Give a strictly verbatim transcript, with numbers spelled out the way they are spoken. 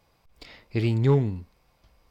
Ringung